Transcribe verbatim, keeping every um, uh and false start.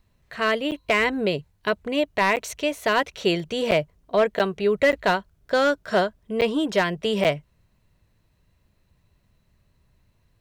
खाली टैम में, अपने पैट्स के साथ खेलती है, और कम्प्यूटर का, क ख नहीं जानती है।